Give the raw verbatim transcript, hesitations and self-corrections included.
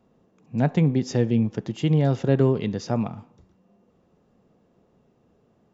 nothing beats having Fettuccine Alfredo in the summer